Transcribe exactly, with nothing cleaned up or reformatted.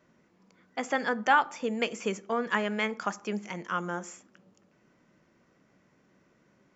as an adult he makes his own Iron Man costumes and armours